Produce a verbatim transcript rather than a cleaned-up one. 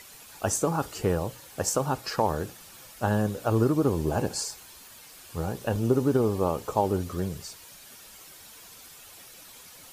I still have kale, I still have chard, and a little bit of lettuce, right? And a little bit of uh, collard greens.